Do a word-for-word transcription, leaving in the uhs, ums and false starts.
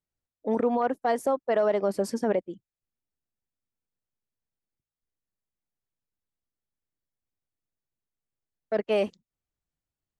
Un rumor falso pero vergonzoso sobre ti. ¿Por qué?